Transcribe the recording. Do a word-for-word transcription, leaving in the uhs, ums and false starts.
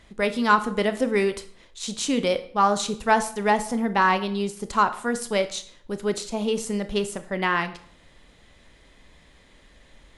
Breaking off a bit of the root, she chewed it while she thrust the rest in her bag and used the top for a switch with which to hasten the pace of her nag.